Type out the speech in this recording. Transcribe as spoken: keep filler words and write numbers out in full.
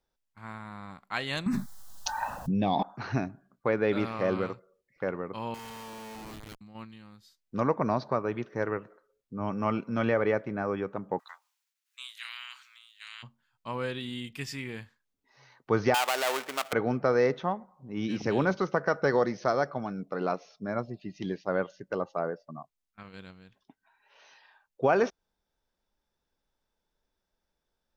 Uh, ¿Ian? No, fue David uh, Herbert. Herbert. Oh, demonios. No lo conozco a David Herbert. No, no, no le habría atinado yo tampoco. Ni yo, ni yo. A ver, ¿y qué sigue? Pues ya va la última pregunta, de hecho. Y, y según esto está categorizada como entre las meras difíciles. A ver si te la sabes o no. A ver, a ver. ¿Cuál es